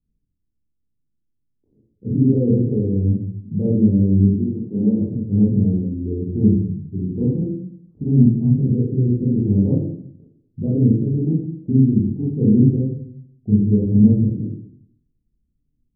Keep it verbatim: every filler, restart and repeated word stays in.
هتيجي بقى يا باشا بعد ما ينزلوا الطما... الطماطم على التوم في الطاسة، تسيبهم عشر دقايق كده يتسبكوا مع بعض. بعد ما يتسبكوا تنزل بالكفتة اللي انت كنت حمرتها في القلب.